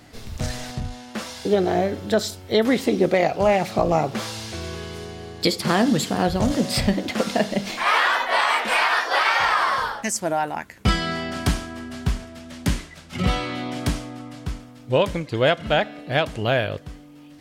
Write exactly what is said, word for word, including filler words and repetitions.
You know, just everything about Laugh I love. Just home as far as I'm concerned. Outback Out Loud! That's what I like. Welcome to Outback Out Loud.